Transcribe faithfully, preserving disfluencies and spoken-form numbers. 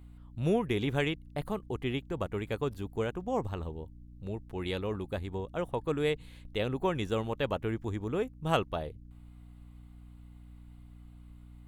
মোৰ ডেলিভাৰীত এখন অতিৰিক্ত বাতৰি কাকত যোগ কৰাটো বৰ ভাল হ'ব! মোৰ পৰিয়ালৰ লোক আহিব আৰু সকলোৱে তেওঁলোকৰ নিজৰ মতে বাতৰি পঢ়িবলৈ ভাল পায়।